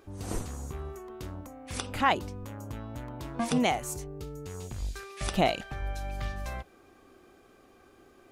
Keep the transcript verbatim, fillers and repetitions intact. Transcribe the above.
Kite. Nest. K.